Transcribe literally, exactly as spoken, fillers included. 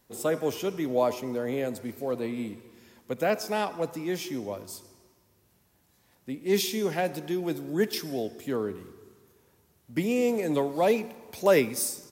Disciples should be washing their hands before they eat. But that's not what the issue was. The issue had to do with ritual purity. Being in the right place